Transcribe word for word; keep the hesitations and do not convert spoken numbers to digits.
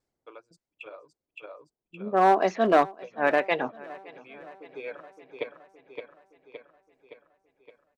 ¿Lo has escuchado? ¿Escuchado? ¿Escuchado? No, eso no, la verdad que no. El mío es P T R, P T R, P T R, P T R, P T R, P T R, P T R.